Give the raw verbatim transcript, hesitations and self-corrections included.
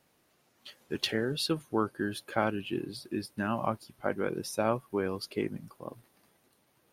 The terrace of workers' cottages is now occupied by the South Wales Caving Club.